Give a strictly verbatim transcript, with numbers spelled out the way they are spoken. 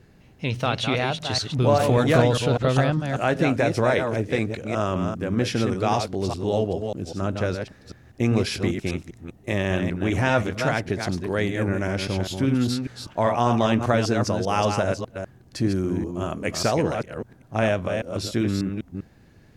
Any thoughts you have just moving well, forward yeah, goals for the program? I think that's right. I think um, the mission of the gospel is global. It's not just English speaking. And we have attracted some great international students. Our online presence allows that to um, accelerate. I have a, a student